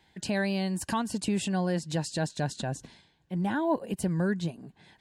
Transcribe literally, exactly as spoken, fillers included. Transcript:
libertarians, constitutionalists, just, just, just, just. And now it's emerging